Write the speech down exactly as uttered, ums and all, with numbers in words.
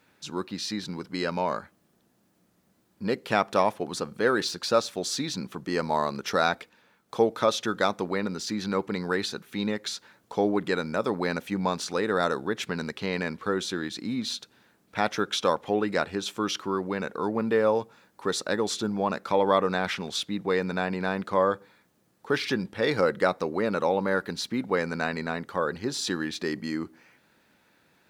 his rookie season with B M R. Nick capped off what was a very successful season for B M R on the track. Cole Custer got the win in the season-opening race at Phoenix. Cole would get another win a few months later out at Richmond in the K and N Pro Series East. Patrick Starpoli got his first career win at Irwindale. Chris Eggleston won at Colorado National Speedway in the ninety-nine car. Christian Payhood got the win at All-American Speedway in the ninety-nine car in his series debut.